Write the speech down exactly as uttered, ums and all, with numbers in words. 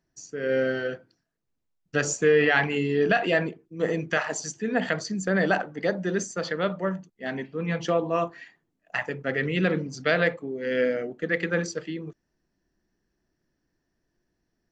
بس بس يعني لا يعني م- انت حسستني خمسين سنة، لا بجد لسه شباب برضه، يعني الدنيا ان شاء الله هتبقى جميلة بالنسبة لك و- وكده كده لسه في